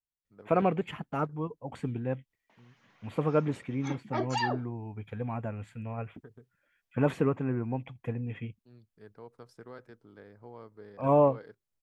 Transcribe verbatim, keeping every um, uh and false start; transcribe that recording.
ده فانا ما بجد. رضيتش حتى اعاتبه، اقسم بالله. مم. مصطفى جاب لي سكرين يا اسطى ان هو بيقول له بيكلمه عادي على اساس ان هو عارف، في نفس الوقت اللي مامته بتكلمني فيه. مم. اللي هو في نفس الوقت اللي هو ب- قبل اه. الوائد.